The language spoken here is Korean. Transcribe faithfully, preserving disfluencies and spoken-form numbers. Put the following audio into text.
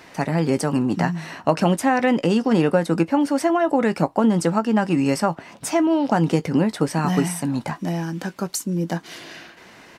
할 예정입니다. 음. 어, 경찰은 A군 일가족이 평소 생활고를 겪었는지 확인하기 위해서 채무 관계 등을 조사하고 네. 있습니다. 네, 안타깝습니다.